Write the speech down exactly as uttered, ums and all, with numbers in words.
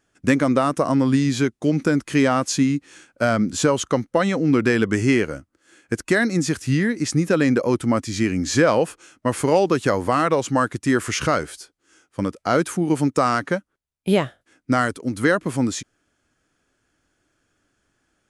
Denk aan data-analyse, contentcreatie, um, zelfs campagneonderdelen beheren. Het kerninzicht hier is niet alleen de automatisering zelf, maar vooral dat jouw waarde als marketeer verschuift. Van het uitvoeren van taken ja. naar het ontwerpen van de